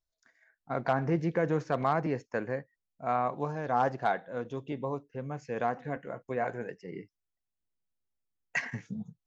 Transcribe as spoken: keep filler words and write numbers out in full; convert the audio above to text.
अ, गांधी जी का जो समाधि स्थल है अ, वो है राजघाट, अ, जो कि बहुत फेमस है। राजघाट आपको याद होना चाहिए।